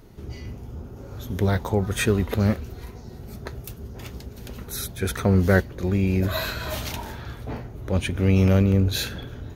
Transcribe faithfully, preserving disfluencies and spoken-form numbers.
It's a Black Cobra chili plant. It's just coming back with the leaves. Bunch of green onions.